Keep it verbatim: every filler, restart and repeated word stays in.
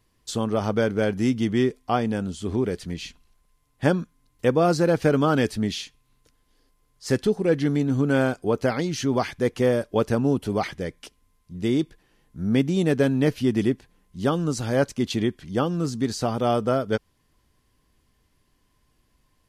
Sonra haber verdiği gibi aynen zuhur etmiş. Hem Ebu Zer'e ferman etmiş. "Setuhrecu min huna ve ta'işu vahdeke ve temutu vahdek" deyip Medine'den nefyedilip yalnız hayat geçirip yalnız bir sahrada ve